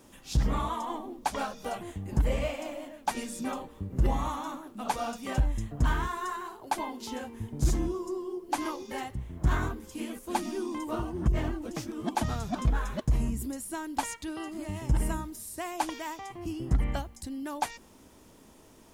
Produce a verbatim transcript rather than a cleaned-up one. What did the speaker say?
Strong brother, and there is no one above you. I want you to know that I'm here for you, forever true. Uh-huh. He's misunderstood. Yeah. Some say that he's up to no